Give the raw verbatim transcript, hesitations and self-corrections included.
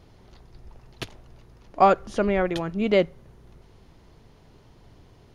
Oh, somebody already won. You did.